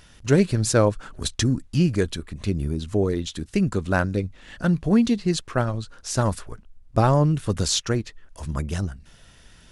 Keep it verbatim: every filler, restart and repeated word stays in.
Drake himself was too eager to continue his voyage to think of landing, and pointed his prows southward, bound for the Strait of Magellan.